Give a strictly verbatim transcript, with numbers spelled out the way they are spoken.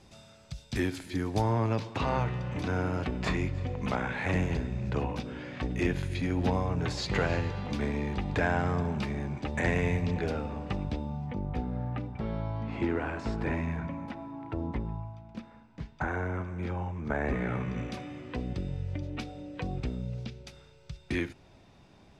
If you want a partner, take my hand, or if you want to strike me down in anger, here I stand, I'm your man. If